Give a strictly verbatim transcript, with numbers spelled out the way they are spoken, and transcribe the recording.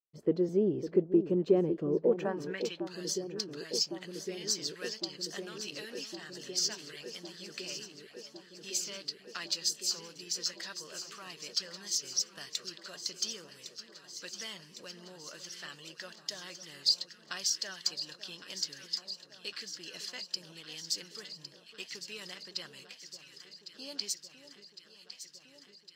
The disease could be congenital or transmitted person to person, and Fairz's relatives are not the only family suffering in the U K. He said, I just saw these as a couple of private illnesses that we'd got to deal with. But then, when more of the family got diagnosed, I started looking into it. It could be affecting millions in Britain. It could be an epidemic. He and his...